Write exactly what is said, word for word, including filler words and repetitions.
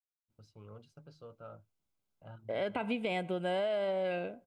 Tipo assim, onde essa pessoa tá. É, tá vivendo, né?